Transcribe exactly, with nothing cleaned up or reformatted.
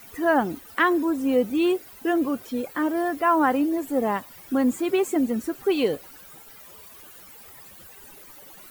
थों, आं बुजियो दि रोंगौथि आरो गावारि नोजोरआ मोनसे बेसेनजोंसो फैयो।